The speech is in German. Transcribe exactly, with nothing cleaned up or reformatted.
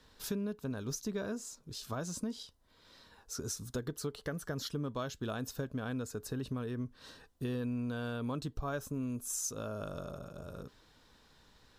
findet, wenn er lustiger ist. Ich weiß es nicht. Es ist, da gibt es wirklich ganz, ganz schlimme Beispiele. Eins fällt mir ein, das erzähle ich mal eben. In äh, Monty Pythons äh,